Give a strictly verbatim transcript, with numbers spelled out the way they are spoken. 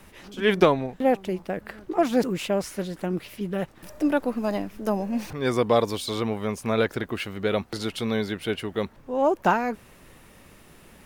Czyli w domu? Raczej tak. Może u siostry tam chwilę. W tym roku chyba nie, w domu. Nie za bardzo, szczerze mówiąc, na elektryku się wybieram z dziewczyną i z jej przyjaciółką. O tak.